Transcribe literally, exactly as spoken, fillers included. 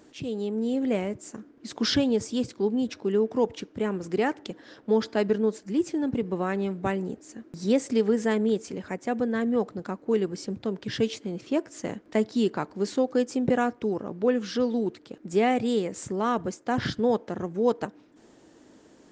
Исключением не является. Искушение съесть клубничку или укропчик прямо с грядки может обернуться длительным пребыванием в больнице. Если вы заметили хотя бы намек на какой-либо симптом кишечной инфекции, такие как высокая температура, боль в желудке, диарея, слабость, тошнота, рвота,